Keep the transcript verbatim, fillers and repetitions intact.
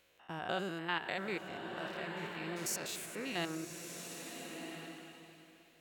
Uh, other than that, everything, everything was such freedom.